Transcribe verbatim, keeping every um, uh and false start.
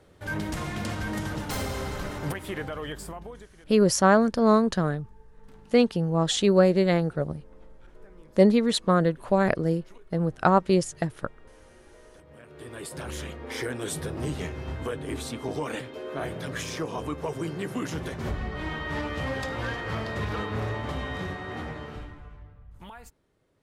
He was silent a long time, thinking while she waited angrily. Then he responded quietly and with obvious effort.